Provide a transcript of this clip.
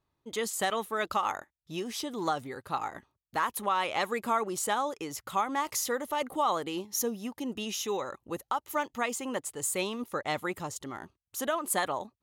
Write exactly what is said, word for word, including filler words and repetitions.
just settle for a car. You should love your car. That's why every car we sell is CarMax certified quality, so you can be sure with upfront pricing that's the same for every customer. So don't settle.